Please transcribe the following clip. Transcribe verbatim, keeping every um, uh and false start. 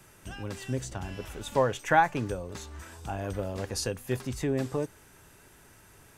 when it's mix time. But as far as tracking goes, I have, uh, like I said, fifty-two input.